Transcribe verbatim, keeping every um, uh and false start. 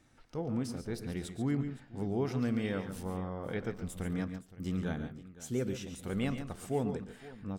то мы, соответственно, рискуем вложенными в этот инструмент деньгами. Следующий инструмент – это фонды.